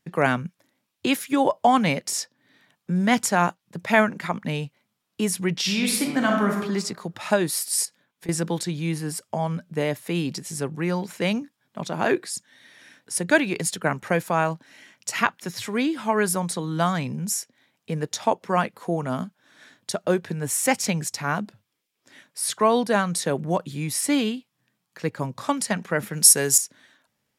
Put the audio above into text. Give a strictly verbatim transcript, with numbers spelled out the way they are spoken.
Instagram, if you're on it, Meta, the parent company, is reducing the number of political posts visible to users on their feed. This is a real thing, not a hoax. So go to your Instagram profile, tap the three horizontal lines in the top right corner to open the Settings tab, scroll down to What You See, click on Content Preferences,